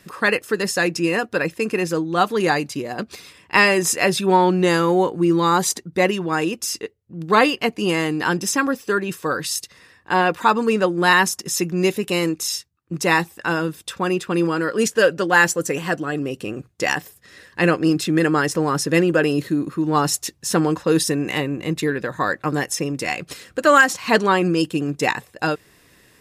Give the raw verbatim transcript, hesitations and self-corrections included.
credit for this idea, but I think it is a lovely idea. As, as you all know, we lost Betty White right at the end on December thirty-first, uh, probably the last significant death of twenty twenty-one, or at least the, the last, let's say, headline-making death. I don't mean to minimize the loss of anybody who, who lost someone close and, and, and dear to their heart on that same day, but the last headline-making death of